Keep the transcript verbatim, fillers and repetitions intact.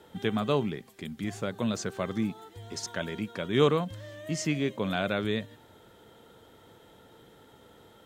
un tema doble que empieza con la sefardí Escalerica de Oro y sigue con la árabe